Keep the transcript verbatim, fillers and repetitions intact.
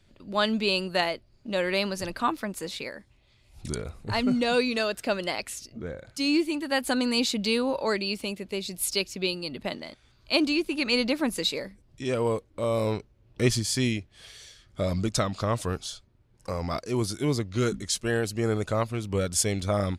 One being that Notre Dame was in a conference this year. Yeah. I know you know what's coming next. Yeah. Do you think that that's something they should do, or do you think that they should stick to being independent? And do you think it made a difference this year? Yeah, well, um, A C C, um, big-time conference. Um, I, it was it was a good experience being in the conference, but at the same time,